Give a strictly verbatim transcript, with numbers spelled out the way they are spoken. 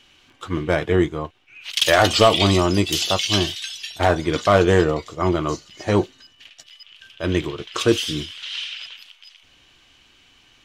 Coming back. There we go. Yeah, I dropped one of y'all niggas. Stop playing. I had to get up out of there, though, because I don't got no help. That nigga would have clipped me.